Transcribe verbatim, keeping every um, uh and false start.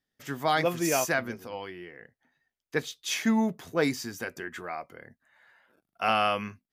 After vying for seventh all year. That's two places that they're dropping. Um,